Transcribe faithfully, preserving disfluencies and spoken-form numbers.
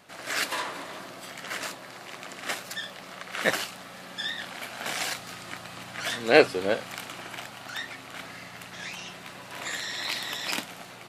That's in it.